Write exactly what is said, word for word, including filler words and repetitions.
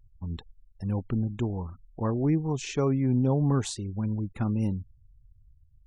and open the door, or we will show you no mercy when we come in.